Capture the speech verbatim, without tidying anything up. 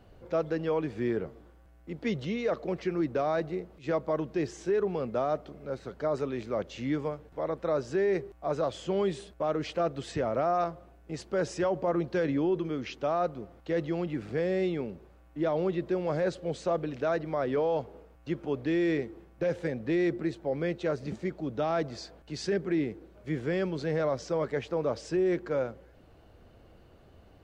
deputado Daniel Oliveira, e pedir a continuidade já para o terceiro mandato nessa Casa Legislativa, para trazer as ações para o estado do Ceará, em especial para o interior do meu estado, que é de onde venho e aonde tem uma responsabilidade maior de poder defender principalmente as dificuldades que sempre vivemos em relação à questão da seca.